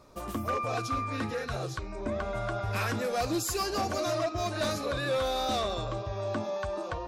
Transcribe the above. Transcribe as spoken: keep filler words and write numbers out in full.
anyị walụsi onye ọbụla n'obi aṅụrị ya